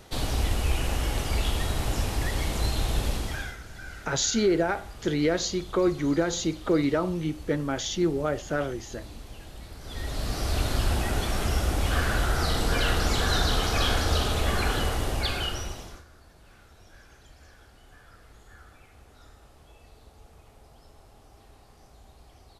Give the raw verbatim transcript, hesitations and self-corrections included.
Hasiera Triasiko-Jurasiko iraungipen masiboa ezarri zen.